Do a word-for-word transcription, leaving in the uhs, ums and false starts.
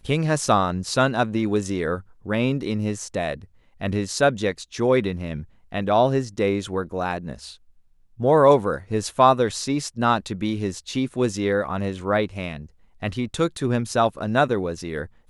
King Hassan, son of the Wazir, reigned in his stead, and his subjects joyed in him, and all his days were gladness. Moreover, his father ceased not to be his chief Wazir on his right hand, and he took to himself another Wazir,